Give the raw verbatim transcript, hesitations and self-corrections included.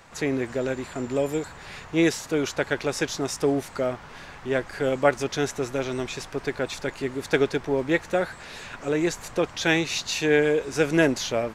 galerii handlowych. Nie jest to już taka klasyczna stołówka, jak bardzo często zdarza nam się spotykać w, takiego, w tego typu obiektach, ale jest to część zewnętrzna.